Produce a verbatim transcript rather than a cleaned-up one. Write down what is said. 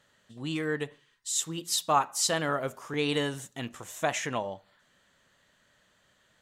weird sweet spot center of creative and professional